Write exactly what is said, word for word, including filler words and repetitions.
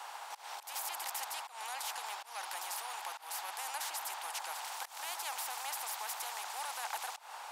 К десяти тридцати коммунальщиками был организован подвоз воды на шести точках. Предприятием совместно с властями города отработали